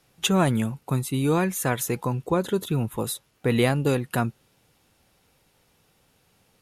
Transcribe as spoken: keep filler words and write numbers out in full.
Joanyo consiguió alzarse con cuatro triunfos, peleando el campeonato